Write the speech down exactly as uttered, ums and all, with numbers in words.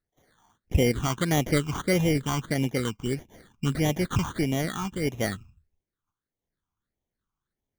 Ok, rhag ymadrodd ysgolheigol gan y golygydd, nodiadau cwestiynau a geirfa.